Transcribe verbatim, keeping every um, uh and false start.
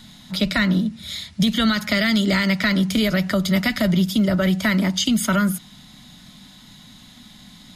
کەکانی دیپلۆماتکارانی لایەنەکانی تری ڕێککەوتنەکە کە بریتین لە بەریتانیا، چین، فەڕەنسا